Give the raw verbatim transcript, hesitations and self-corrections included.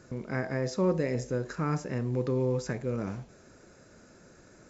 I I saw there is the cars and motorcycle lah